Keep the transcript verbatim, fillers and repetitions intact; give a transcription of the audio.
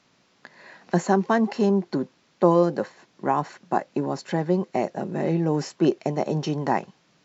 A sampan came to tow the raft but IT was travelling at A very low speed and the engine died